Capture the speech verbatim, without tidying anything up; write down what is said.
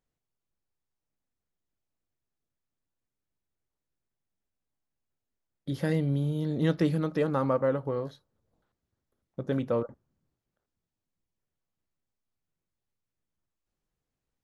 Hija de mil. Y no te dijo, no te dio nada más para los juegos. No te invitó.